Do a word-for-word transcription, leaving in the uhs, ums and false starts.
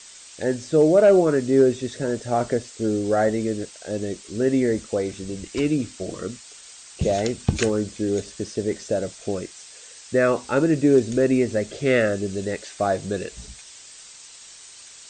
And so what I want to do is just kind of talk us through writing an, an, a linear equation in any form, okay, going through a specific set of points. Now, I'm going to do as many as I can in the next five minutes.